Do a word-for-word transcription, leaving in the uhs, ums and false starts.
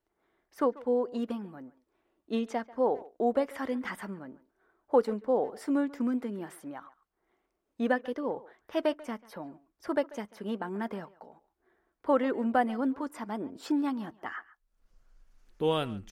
소포 이백 문, 일자포 오백삼십오 문, 호중포 이십이 문 등이었으며 이 밖에도 태백자총, 소백자총이 망라되었고 포를 운반해온 포차만 쉰 량이었다. 또한